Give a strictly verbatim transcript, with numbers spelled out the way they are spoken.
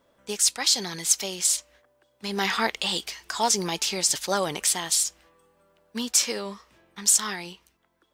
The expression on his face made my heart ache, causing my tears to flow in excess. Me too. I'm sorry.